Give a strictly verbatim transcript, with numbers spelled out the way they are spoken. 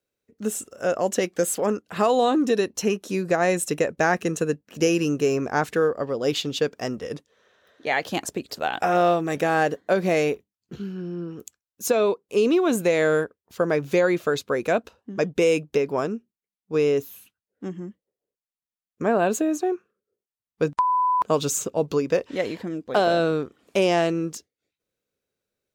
this, uh, I'll take this one. How long did it take you guys to get back into the dating game after a relationship ended? Yeah, I can't speak to that. Oh my God. Okay. So Amy was there for my very first breakup, mm-hmm. my big, big one with, mm-hmm. am I allowed to say his name? With, I'll just, I'll bleep it. Yeah, you can bleep uh, it. And